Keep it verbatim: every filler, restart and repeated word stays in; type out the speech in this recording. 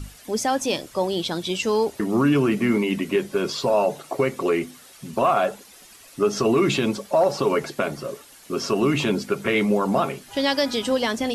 不削减供应商支出。We really do need to get this solved quickly, but the solution's also expensive. The solution's to pay more money. 专家更指出，两千